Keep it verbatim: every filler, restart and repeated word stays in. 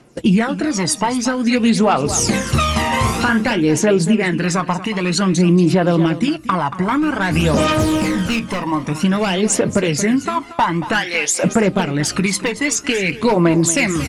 i altres espais audiovisuals. Pantalles els divendres a partir de les onze i mitja del matí a la Plana Ràdio. Víctor Montecino Valls presenta Pantalles. Prepara les crispetes que comencem.